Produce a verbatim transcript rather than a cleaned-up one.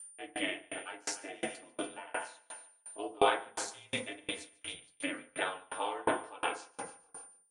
Again, I stay till the last, although I can see the enemies' feet bearing down hard upon us.